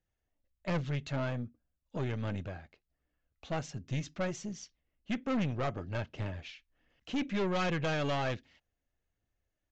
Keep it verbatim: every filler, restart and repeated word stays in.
every time or your money back. Plus, at these prices, you're burning rubber, not cash. Keep your ride or die alive